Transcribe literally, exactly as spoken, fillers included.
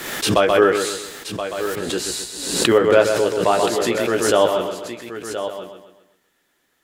by verse, by verse, and just do our best to let the Bible speak for itself.